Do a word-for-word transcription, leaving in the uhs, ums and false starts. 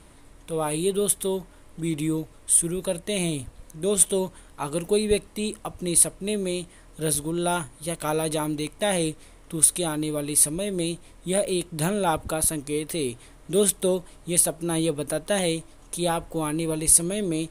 तो आइए दोस्तों वीडियो शुरू करते हैं। दोस्तों, अगर कोई व्यक्ति अपने सपने में रसगुल्ला या काला जाम देखता है तो उसके आने वाले समय में यह एक धन लाभ का संकेत है। दोस्तों, यह सपना यह बताता है कि आपको आने वाले समय में